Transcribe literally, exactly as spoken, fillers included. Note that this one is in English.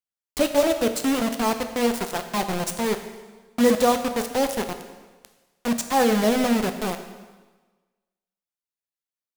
Take one of the two intrepid horses I have in the stable, and the dog with his halter on, and tarry no longer here.